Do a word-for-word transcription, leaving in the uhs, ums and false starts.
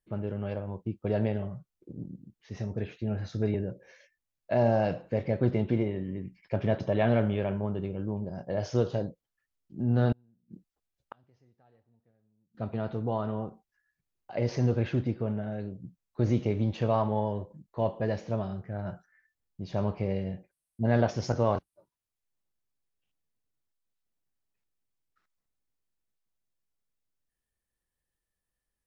quando ero, noi eravamo piccoli, almeno se siamo cresciuti nello stesso periodo, eh, perché a quei tempi il, il campionato italiano era il migliore al mondo di gran lunga. E adesso, cioè, non, anche se l'Italia è comunque un campionato buono, essendo cresciuti con eh, così che vincevamo coppe a destra manca, diciamo che non è la stessa cosa.